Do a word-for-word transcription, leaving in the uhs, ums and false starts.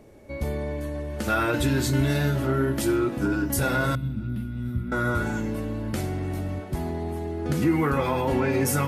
I just never took the time. You were always on